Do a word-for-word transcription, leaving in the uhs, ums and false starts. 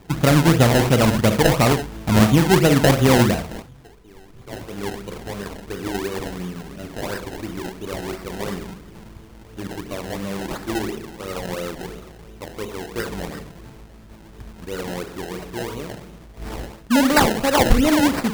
francos de Roca del Catorjal amb el tipus d'habitatge aïllat. Cal també les persones que viuen en fora que sigui durant el següent, principalment el recurs per tot el terme de la Montblanc serà el primer municipi